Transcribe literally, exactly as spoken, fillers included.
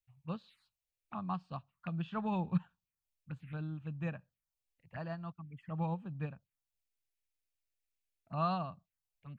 بص، عمل معاه الصح، كان بيشربه هو بس في ال... في الدرة. اتقال يعني ان هو كان بيشربه هو في الدرة. اه.